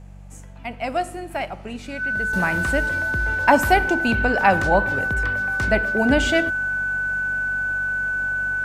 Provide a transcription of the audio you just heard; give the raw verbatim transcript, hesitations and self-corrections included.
And ever since I appreciated this mindset, I've said to people I work with that ownership